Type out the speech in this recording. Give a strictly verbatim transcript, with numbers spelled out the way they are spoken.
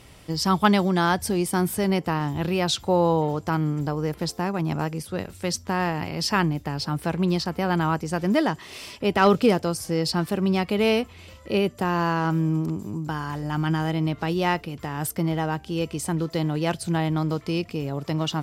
San Juan eguna atzo izan zen eta herri askotan daude festak, baina badakizue festa esan eta San Fermin esatea dana bat izaten dela. Eta aurki datoz San Ferminak ere, eta ba, lamanadaren epaiak eta azken erabakiek izan duten oihartzunaren ondotik, aurtengo San